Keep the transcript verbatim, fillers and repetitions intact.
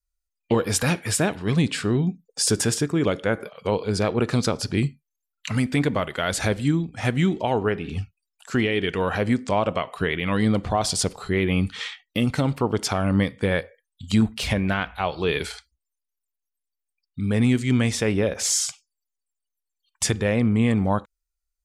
Or is that is that really true statistically? Like that, is that what it comes out to be? I mean, think about it, guys. Have you have you already created, or have you thought about creating, or are you in the process of creating income for retirement that you cannot outlive? Many of you may say yes. Today, me and Mark